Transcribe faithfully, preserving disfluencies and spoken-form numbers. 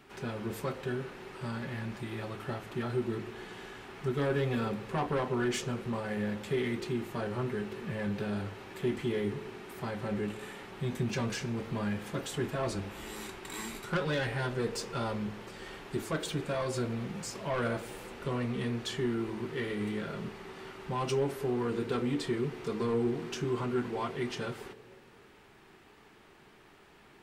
uh, Reflector uh, and the Elecraft Yahoo group regarding uh, proper operation of my uh, K A T five hundred and uh, K P A five hundred in conjunction with my Flex three thousand. Currently I have it, um, the Flex three thousand's R F going into a um, module for the W two, the low two hundred watt H F.